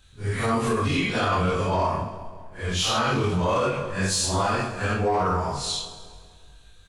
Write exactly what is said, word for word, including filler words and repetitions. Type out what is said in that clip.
They come from deep down at the bottom, and shine with mud and slime and water moss.